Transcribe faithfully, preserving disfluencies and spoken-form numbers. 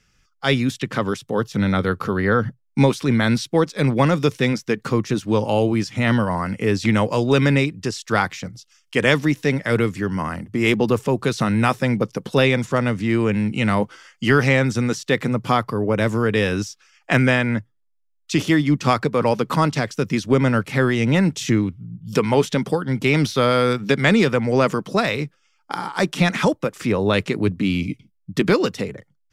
I used to cover sports in another career, mostly men's sports. And one of the things that coaches will always hammer on is, you know, eliminate distractions. Get everything out of your mind. Be able to focus on nothing but the play in front of you and, you know, your hands and the stick and the puck or whatever it is. And then to hear you talk about all the context that these women are carrying into the most important games uh, that many of them will ever play, uh, I can't help but feel like it would be debilitating.